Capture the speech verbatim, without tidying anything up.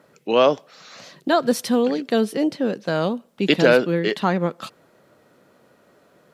Well, no, this totally goes into it though, because we're it, talking about